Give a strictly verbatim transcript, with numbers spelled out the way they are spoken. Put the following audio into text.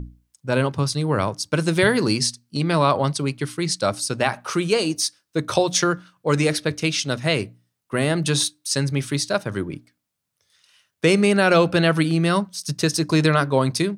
that I don't post anywhere else. But at the very least, email out once a week your free stuff. So that creates the culture or the expectation of, hey, Graham just sends me free stuff every week. They may not open every email. Statistically, they're not going to.